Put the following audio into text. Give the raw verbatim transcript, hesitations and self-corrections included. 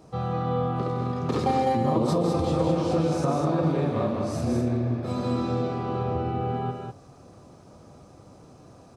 Nocą wciąż ten same nie mam sny.